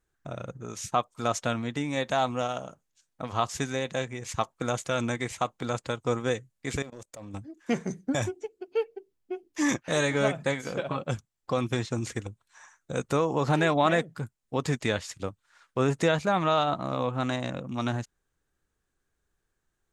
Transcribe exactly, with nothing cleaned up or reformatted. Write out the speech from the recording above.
Sub cluster meeting, এটা আমরা ভাবছি যে এটা কি সাব ক্লাস্টার নাকি সাব ক্লাস্টার করবে, কিছুই বুঝতাম না। এরকম একটা আচ্ছা। কনফিউশন ছিল। তো ওখানে হ্যাঁ। অনেক অতিথি আসছিল। অতিথি আসলে আমরা আহ, ওখানে মনে হয়